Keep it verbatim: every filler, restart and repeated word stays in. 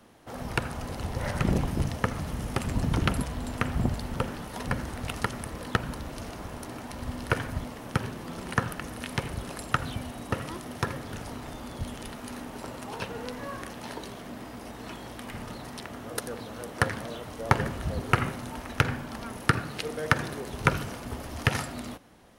Back to you.